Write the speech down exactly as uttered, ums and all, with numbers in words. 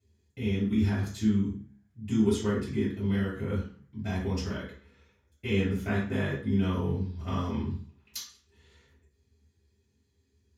and we have to do what's right to get America back on track. And the fact that, you know, um,